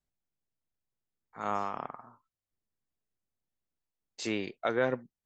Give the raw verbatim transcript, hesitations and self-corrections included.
हाँ जी, अगर